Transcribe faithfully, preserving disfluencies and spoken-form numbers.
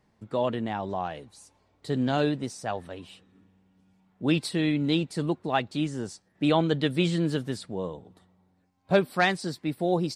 God in our lives to know this salvation. We too need to look like Jesus beyond the divisions of this world. Pope Francis, before he